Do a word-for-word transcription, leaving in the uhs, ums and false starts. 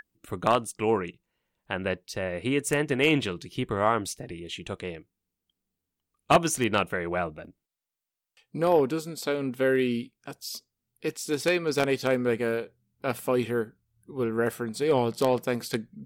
for God's glory, and that uh, he had sent an angel to keep her arm steady as she took aim. Obviously not very well, then. No, it doesn't sound very... That's, it's the same as any time like a, a fighter will reference, oh, it's all thanks to